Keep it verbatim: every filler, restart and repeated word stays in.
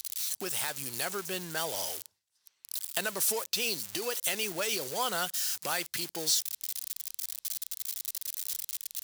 with Have You Never Been Mellow. And number fourteen, Do It Any Way You Wanna by People's